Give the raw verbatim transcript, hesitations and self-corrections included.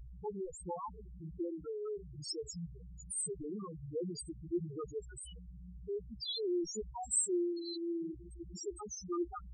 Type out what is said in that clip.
première fois une telle initiative, c'est de nous de spéculer des organisations. Et je pense que c'est pas si dans le cas.